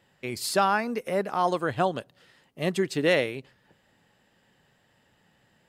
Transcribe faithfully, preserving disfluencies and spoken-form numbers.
A signed Ed Oliver helmet. Enter today